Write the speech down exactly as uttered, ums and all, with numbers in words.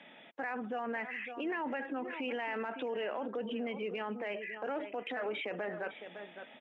sprawdzone i na obecną chwilę matury od godziny dziewiątej rozpoczęły się bez zatrzymania.